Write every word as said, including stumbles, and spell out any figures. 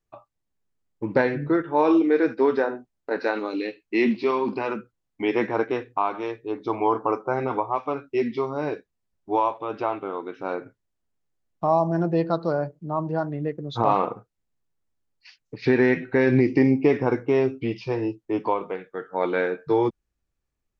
Banquet hall मेरे दो जान पहचान वाले हैं। एक जो उधर मेरे घर के आगे एक जो मोड़ पड़ता है ना वहां पर एक जो है, वो आप जान रहे होगे शायद। हाँ मैंने देखा तो है, नाम ध्यान नहीं लेकिन उसका। हाँ, फिर एक नितिन के घर के पीछे ही एक और बैंक्वेट हॉल है, तो